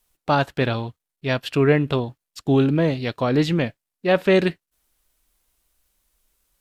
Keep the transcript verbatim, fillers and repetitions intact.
path पे रहो, या आप स्टूडेंट हो स्कूल में या कॉलेज में, या फिर